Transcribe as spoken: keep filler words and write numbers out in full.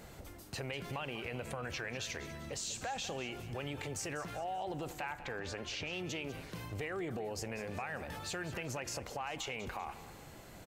to make money in the furniture industry, especially when you consider all of the factors and changing variables in an environment. Certain things like supply chain costs,